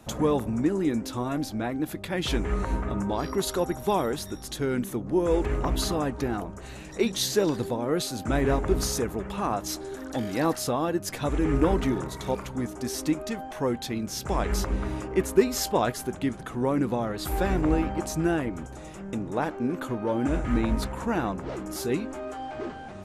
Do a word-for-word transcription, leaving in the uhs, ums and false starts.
twelve million times magnification, a microscopic virus that's turned the world upside down. Each cell of the virus is made up of several parts. On the outside, it's covered in nodules topped with distinctive protein spikes. It's these spikes that give the coronavirus family its name. In Latin, corona means crown. See?